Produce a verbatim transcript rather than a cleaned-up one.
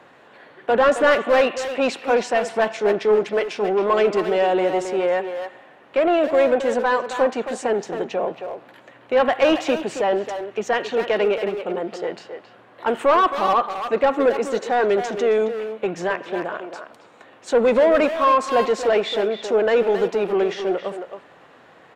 But as that great peace process veteran George Mitchell reminded me earlier this year, getting agreement is about twenty percent of the job. The other eighty percent is actually getting it implemented. And for our part, the government is determined to do exactly that. So we've already passed legislation to enable the devolution of